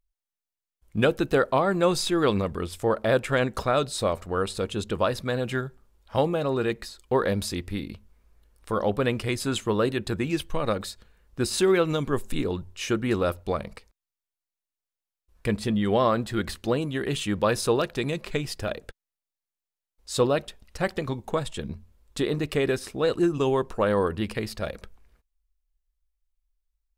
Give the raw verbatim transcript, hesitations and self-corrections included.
Note that there are no serial numbers for Adtran cloud software such as Device Manager, Home Analytics, or M C P. For opening cases related to these products, the serial number field should be left blank. Continue on to explain your issue by selecting a case type. Select Technical Question to indicate a slightly lower priority case type.